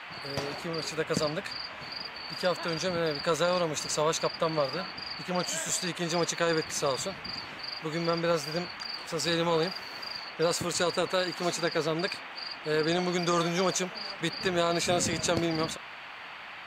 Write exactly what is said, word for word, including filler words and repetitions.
iki maçı da kazandık. İki hafta önce bir kazaya uğramıştık. Savaş kaptan vardı. İki maç üst üste ikinci maçı kaybetti sağ olsun. Bugün ben biraz dedim sazı elime alayım. Biraz fırça ata ata iki maçı da kazandık. Benim bugün dördüncü maçım. Bittim ya, nişanası gideceğim bilmiyorum.